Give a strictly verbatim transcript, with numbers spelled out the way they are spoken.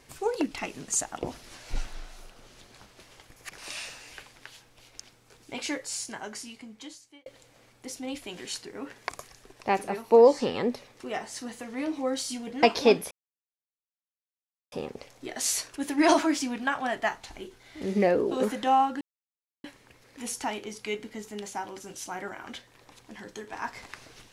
before you tighten the saddle, make sure it's snug so you can just fit this many fingers through. That's a full horse. hand. Yes, with a real horse you would not A kid's want... hand. Yes, with a real horse you would not want it that tight. No. But with a dog, this tight is good because then the saddle doesn't slide around and hurt their back.